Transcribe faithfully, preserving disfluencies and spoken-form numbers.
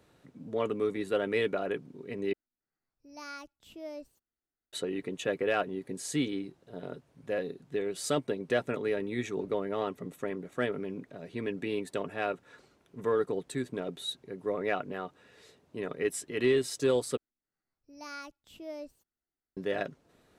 one of the movies that I made about it in the so you can check it out and you can see uh, that there's something definitely unusual going on from frame to frame. I mean, uh, human beings don't have vertical tooth nubs uh, growing out. Now, you know, it's it is still some that